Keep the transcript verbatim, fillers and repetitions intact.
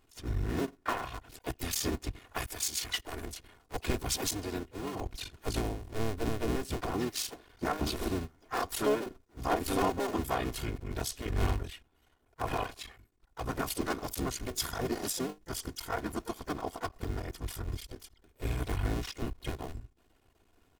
Mhm. Ah, das sind die, ah, das ist ja spannend. Okay, was essen Sie denn überhaupt? Also, wenn, wenn jetzt so gar nichts, ja, also Apfel, Weintrauben und Wein trinken, das geht, glaube ich. Aber, aber darfst du dann auch zum Beispiel Getreide essen? Das Getreide wird doch dann auch abgemäht und vernichtet. Ja, daheim stirbt der Baum.